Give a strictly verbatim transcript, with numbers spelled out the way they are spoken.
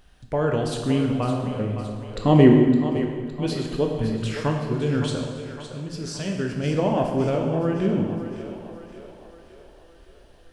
Bartle screamed violently. Tommy, Tommy, Missus Cluckman shrunk within herself, and Missus Sanders made off without more ado.